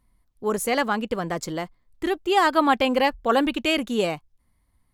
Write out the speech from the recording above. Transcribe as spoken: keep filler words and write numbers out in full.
ஒரு சேல வாங்கிட்டு வந்தாச்சுல, திருப்தியே ஆக மாட்டேங்கற, பொலம்பிக்கிட்டே இருக்கியே.